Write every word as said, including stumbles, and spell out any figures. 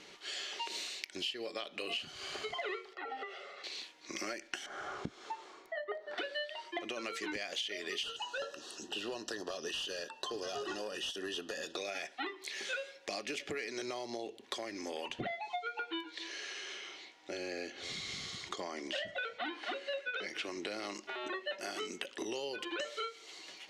and see what that does. Right. I don't know if you'll be able to see this. There's one thing about this uh, cover that I've noticed, there is a bit of glare. But I'll just put it in the normal coin mode. Uh, coins. Next one down. And load.